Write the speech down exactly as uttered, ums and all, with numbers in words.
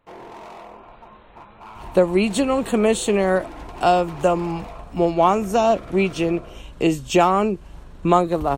The regional commissioner of the Mwanza region is John Mangala.